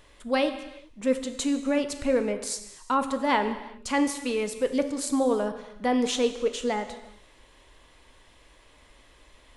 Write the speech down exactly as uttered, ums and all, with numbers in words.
wake drifted two great pyramids, after them ten spheres but little smaller than the shape which led.